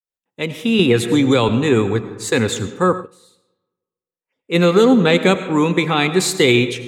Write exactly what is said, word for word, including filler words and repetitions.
and he, as we well knew, with sinister purpose. In a little make-up room behind the stage,